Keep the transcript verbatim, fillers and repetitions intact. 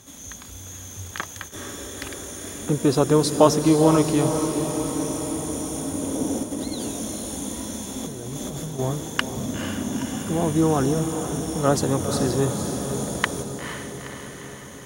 Tem pessoal, tem uns postos aqui voando aqui, ó. Tem um avião ali, ó. Vou jogar esse avião pra vocês verem.